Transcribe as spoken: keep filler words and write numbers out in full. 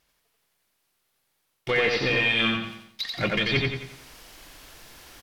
Pues eh, al principio